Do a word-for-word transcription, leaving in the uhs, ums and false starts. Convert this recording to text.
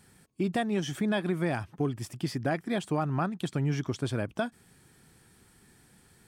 Ήταν η Ιωσήφινα Γρυβαία, πολιτιστική συντάκτρια στο One Man και στο News είκοσι τέσσερα επτά.